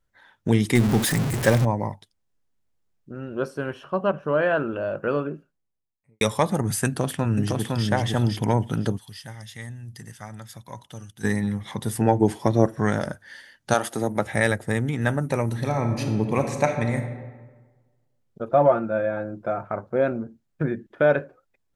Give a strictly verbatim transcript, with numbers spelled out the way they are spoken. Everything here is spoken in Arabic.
والكيك بوكسنج، التلاتة مع بعض. مم، بس مش خطر شوية الرياضة دي؟ هي خطر، بس انت اصلا انت مش اصلا بتخشها مش عشان بتخش. بطولات، انت بتخشها عشان تدافع عن نفسك اكتر، يعني لو اتحطيت في موقف خطر آه، تعرف تظبط حالك، فاهمني؟ انما انت لو داخلها على مش البطولات تستحمل يعني. ده طبعا، ده يعني انت حرفيا بتتفرد.